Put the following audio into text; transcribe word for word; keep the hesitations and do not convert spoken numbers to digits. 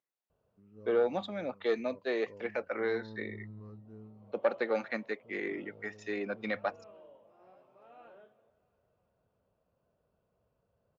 Pero más o menos que no te estresa tal vez eh, toparte con gente que, yo qué sé, no tiene paz.